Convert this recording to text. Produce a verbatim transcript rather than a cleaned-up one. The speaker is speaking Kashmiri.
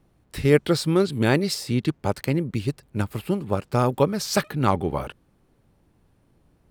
تھیٹرس منٛز میانہِ سیٹہِ پتہٕ کنہِ بِہِتھ نفرٕ سُنٛد ورتاو گوٚو مےٚ سخ ناگوار۔